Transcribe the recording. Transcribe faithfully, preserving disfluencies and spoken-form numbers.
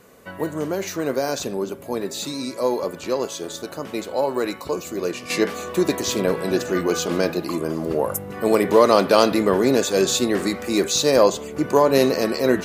When Ramesh Srinivasan was appointed C E O of Agilysys, the company's already close relationship to the casino industry was cemented even more. And when he brought on Don DeMarinis as Senior V P of Sales, he brought in an energy